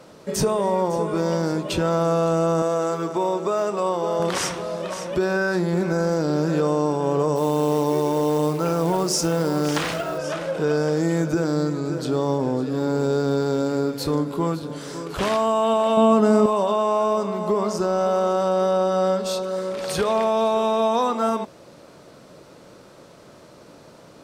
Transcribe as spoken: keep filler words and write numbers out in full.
تا به کرب و بلاست بین یاران حسین، ای دل جای تو کجا؟ کاروان گذشت جانم